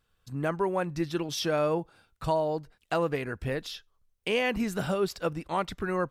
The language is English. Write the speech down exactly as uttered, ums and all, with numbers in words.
number one digital show called Elevator Pitch. And he's the host of the Entrepreneur